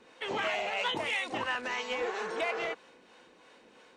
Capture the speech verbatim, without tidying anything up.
Get into the menu! Get it!